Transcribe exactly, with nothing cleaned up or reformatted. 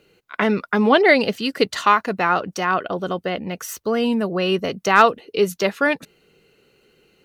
I'm I'm wondering if you could talk about doubt a little bit and explain the way that doubt is different.